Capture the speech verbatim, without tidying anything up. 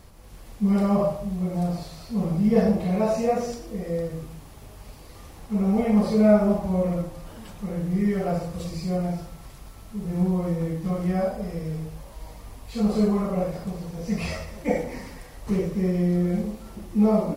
Bueno, buenos, buenos días, muchas gracias. Eh, bueno, muy emocionado por, por el video, las exposiciones de Hugo y de Victoria. Eh, yo no soy bueno para estas cosas, así que este, no.